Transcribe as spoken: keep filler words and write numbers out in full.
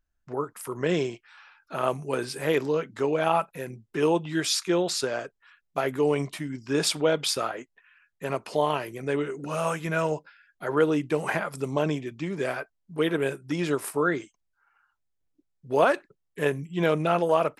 worked for me um, was, hey, look, go out and build your skill set by going to this website and applying. And they would, well, you know, I really don't have the money to do that. Wait a minute, these are free. What? And, you know, not a lot of